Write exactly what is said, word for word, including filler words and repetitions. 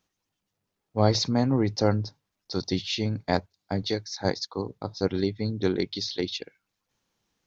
Wiseman returned to teaching at Ajax High School after leaving the legislature.